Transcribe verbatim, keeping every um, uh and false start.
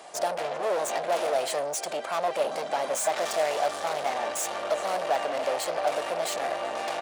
Under rules and regulations to be promulgated by the Secretary of Finance, upon recommendation of the Commissioner.